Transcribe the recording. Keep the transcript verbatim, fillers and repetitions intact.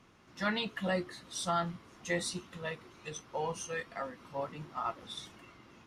Johnny Clegg's son, Jesse Clegg, is also a recording artist.